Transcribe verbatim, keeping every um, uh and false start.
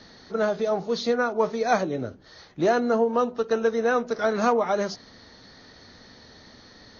في أنفسنا وفي أهلنا، لأنه منطق الذي لا ينطق عن الهوى عليه الصلاة